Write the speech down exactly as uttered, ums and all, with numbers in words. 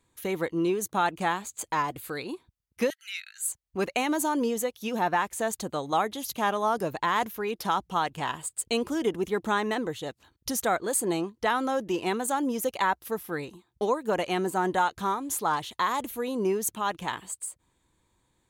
Favorite news podcasts ad-free? Good news! With Amazon Music, you have access to the largest catalog of ad-free top podcasts included with your Prime membership. To start listening, download the Amazon Music app for free or go to amazon.com slash ad-free news podcasts.